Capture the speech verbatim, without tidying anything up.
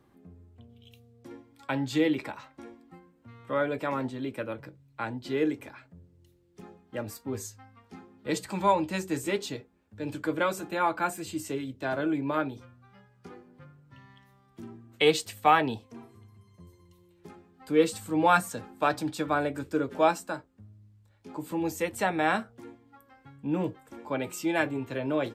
Angelica. Probabil o cheamă Angelica, doar că... Angelica. I-am spus. Ești cumva un test de zece? Pentru că vreau să te iau acasă și să-i te arăt lui mami. Ești funny. Tu ești frumoasă. Facem ceva în legătură cu asta? Cu frumusețea mea? Nu. Conexiunea dintre noi.